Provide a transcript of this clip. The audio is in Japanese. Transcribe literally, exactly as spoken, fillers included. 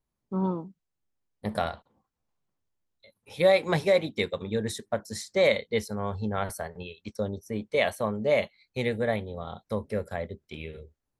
うん。なんか、日帰り、まあ、日帰りっていうか、夜出発して、で、その日の朝に離島に着いて遊んで、昼ぐらいには東京帰るっていう。